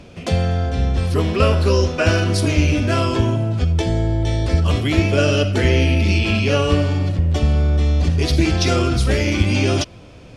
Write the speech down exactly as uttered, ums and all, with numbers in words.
From local bands we know on Reverb Radio, it's Pete Jones Radio.